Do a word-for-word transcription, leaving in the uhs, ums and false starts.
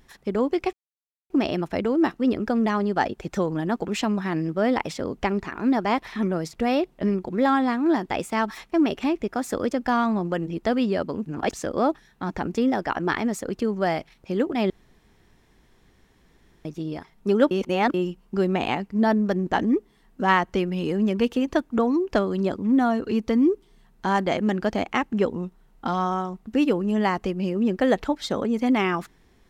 Thì đối với các mẹ mà phải đối mặt với những cơn đau như vậy thì thường là nó cũng song hành với lại sự căng thẳng nè bác, rồi stress, ừ, cũng lo lắng là tại sao các mẹ khác thì có sữa cho con mà mình thì tới bây giờ vẫn ít sữa, à, thậm chí là gọi mãi mà sữa chưa về. Thì lúc này là gì ạ? Những lúc thì người mẹ nên bình tĩnh và tìm hiểu những cái kiến thức đúng từ những nơi uy tín à, để mình có thể áp dụng. Uh, ví dụ như là tìm hiểu những cái lịch hút sữa như thế nào,